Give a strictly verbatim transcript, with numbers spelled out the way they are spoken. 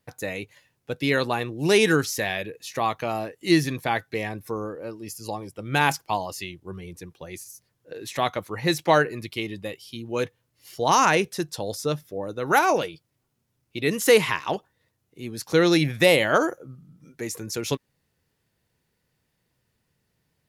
day. But the airline later said Straka is in fact banned for at least as long as the mask policy remains in place. Uh, Straka, for his part, indicated that he would fly to Tulsa for the rally. He didn't say how. He was clearly there based on social